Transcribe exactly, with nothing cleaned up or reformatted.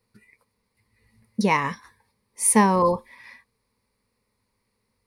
Yeah. So